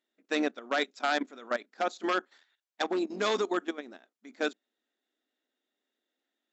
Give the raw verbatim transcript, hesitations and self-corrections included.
thing at the right time for the right customer. And we know that we're doing that because